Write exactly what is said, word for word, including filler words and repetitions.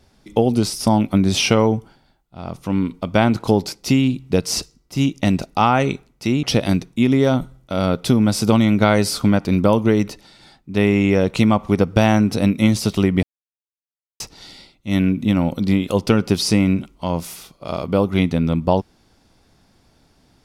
The oldest song on this show uh, from a band called T, that's T and I, T and Ilya, uh, two Macedonian guys who met in Belgrade. They uh, came up with a band and instantly behind in, you know, the alternative scene of uh, Belgrade and the Balkans.